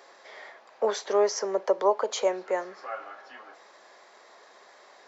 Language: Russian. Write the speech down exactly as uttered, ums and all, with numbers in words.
устройство мотоблока champion